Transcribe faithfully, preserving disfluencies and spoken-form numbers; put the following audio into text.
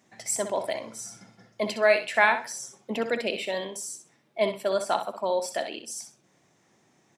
to simple things, and to write tracts, interpretations, and philosophical studies.